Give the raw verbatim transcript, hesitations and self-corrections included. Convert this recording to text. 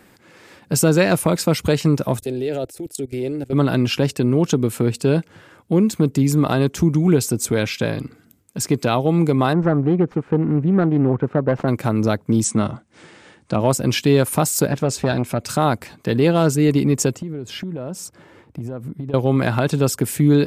Es sei sehr erfolgsversprechend, auf den Lehrer zuzugehen, wenn man eine schlechte Note befürchte, und mit diesem eine To-Do-Liste zu erstellen. Es geht darum, gemeinsam Wege zu finden, wie man die Note verbessern kann, sagt Niesner. Daraus entstehe fast so etwas wie ein Vertrag. Der Lehrer sehe die Initiative des Schülers. Dieser wiederum erhalte das Gefühl,